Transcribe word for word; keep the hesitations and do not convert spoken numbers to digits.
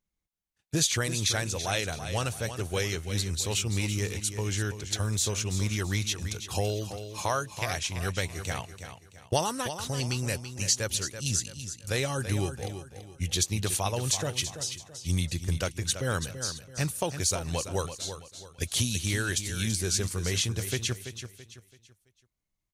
This training shines a light on one effective way of using social media exposure to turn social media reach into cold, hard cash in your bank account. While I'm not claiming that these steps are easy, they are doable. You just need to follow instructions. You need to conduct experiments and focus on what works. The key here is to use this information to fit your